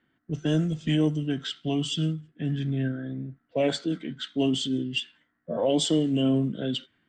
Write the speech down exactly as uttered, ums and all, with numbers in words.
Within the field of explosive engineering, plastic explosives are also known as